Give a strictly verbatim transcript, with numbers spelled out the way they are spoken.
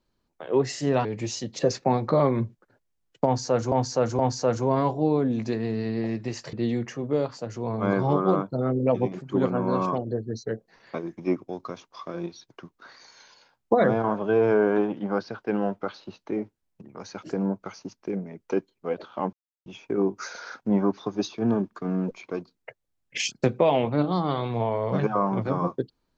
Aussi, là, du site chess point com, je pense que ça joue, ça joue, ça joue un rôle des, des, str- des YouTubers, ça joue un Ouais, grand rôle voilà. quand même, leur Et les tournois popularisation des essais. avec des gros cash prize et tout. Ouais, Ouais, en vrai, euh, il va certainement persister. Il va certainement persister, mais peut-être qu'il va être un peu modifié au au niveau professionnel, comme tu l'as dit. je sais pas, on verra, hein, moi, On ouais, verra, on on verra verra. peut-être.